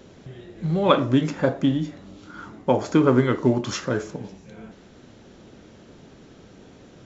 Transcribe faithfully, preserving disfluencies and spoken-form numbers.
more like being happy while still having a goal to strive for